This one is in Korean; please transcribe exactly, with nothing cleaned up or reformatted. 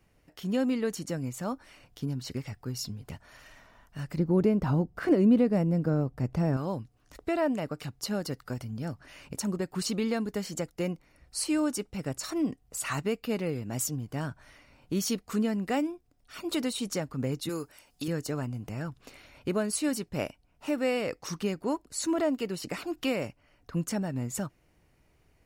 기념일로 지정해서 기념식을 갖고 있습니다. 아, 그리고 올해는 더욱 큰 의미를 갖는 것 같아요. 특별한 날과 겹쳐졌거든요. 천구백구십일 년부터 시작된 수요 집회가 천사백 회를 맞습니다. 이십구 년간 한 주도 쉬지 않고 매주 이어져 왔는데요. 이번 수요 집회 해외 구 개국 이십일 개 도시가 함께 동참하면서